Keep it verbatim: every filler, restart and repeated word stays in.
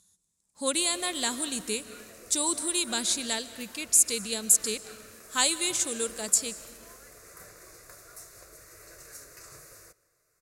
হরিয়ানার লাহলিতে Chowdhury বাসিলাল cricket stadium state highway ষোলোর কাছে